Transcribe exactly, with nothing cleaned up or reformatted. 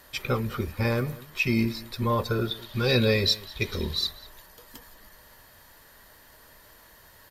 which comes with ham, cheese, tomatoes, mayonnaise, pickles.